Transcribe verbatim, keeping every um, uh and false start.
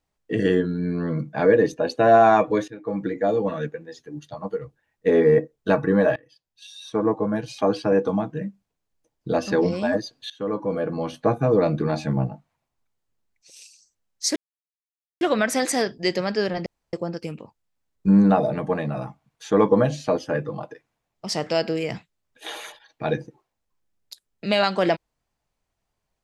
Eh, a ver, esta, esta puede ser complicado, bueno, depende si te gusta o no, pero eh, la primera es solo comer salsa de tomate, la segunda Ok. es solo comer mostaza durante una semana. ¿Solo comer salsa de tomate durante cuánto tiempo? Nada, no pone nada. Solo comer salsa de tomate, O sea, toda tu vida. parece. Me banco la